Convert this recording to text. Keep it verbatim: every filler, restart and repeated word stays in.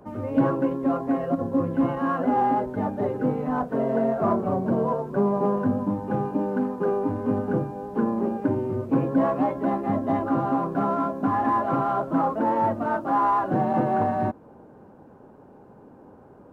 Niño que los puñales se alegría de otro mundo. Y llegué, llegué este mundo para los hombres fatales.